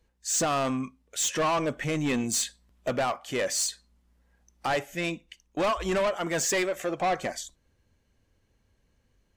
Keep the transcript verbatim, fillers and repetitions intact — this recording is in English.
some strong opinions about Kiss. I think, well, you know what? I'm going to save it for the podcast.